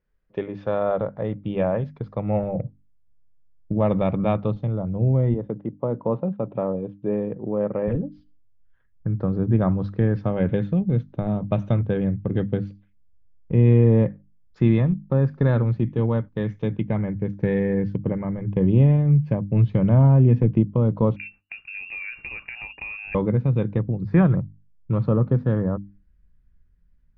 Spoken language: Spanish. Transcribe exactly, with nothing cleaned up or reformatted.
utilizar A P Is, que es como guardar datos en la nube y ese tipo de cosas a través de U R Ls. Entonces, digamos que saber eso está bastante bien, porque pues, eh, si bien puedes crear un sitio web que estéticamente esté supremamente bien, sea funcional y ese tipo de cosas, logres hacer que funcione, no solo que se vea